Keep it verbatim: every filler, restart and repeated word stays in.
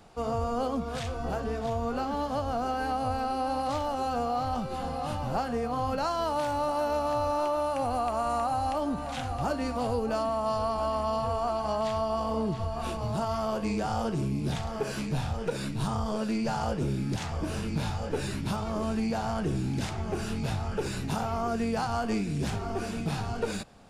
علي مولاي علي مولاي علي مولاي علي علي علي علي علي علي علي علي